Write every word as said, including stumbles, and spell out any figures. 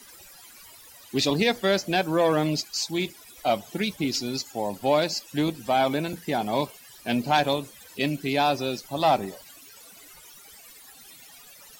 We shall hear first Ned Rorem's suite of three pieces for voice, flute, violin, and piano, entitled In Piazza's Palladio.